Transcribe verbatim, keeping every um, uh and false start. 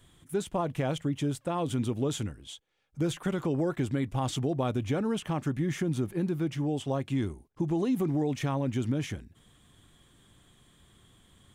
This podcast reaches thousands of listeners. This critical work is made possible by the generous contributions of individuals like you who believe in World Challenge's mission.